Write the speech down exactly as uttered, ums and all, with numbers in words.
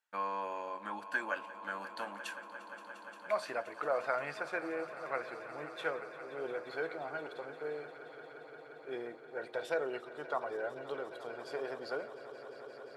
Pero me gustó igual, me gustó mucho. No, sí, la película, o sea, a mí esa serie me pareció muy chévere. El episodio que más me gustó a mí fue eh, el tercero. Yo creo que a la mayoría del mundo le gustó ese, ese episodio.